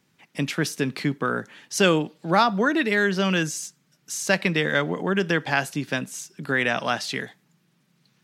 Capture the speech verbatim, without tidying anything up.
and Tristan Cooper. So, Rob, where did Arizona's secondary, where did their pass defense grade out last year?